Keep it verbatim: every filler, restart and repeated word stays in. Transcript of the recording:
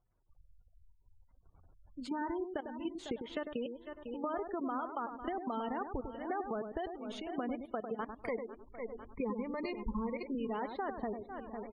જ્યારે સંગીત શિક્ષકે વર્ગમાં માત્ર મારા પુત્રના વર્તન વિશે મને ફરિયાદ કરી ત્યારે મને ભારે નિરાશા થઈ.